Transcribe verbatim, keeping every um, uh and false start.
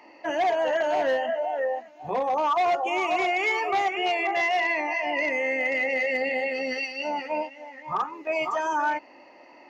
होगी महीने हम भी जान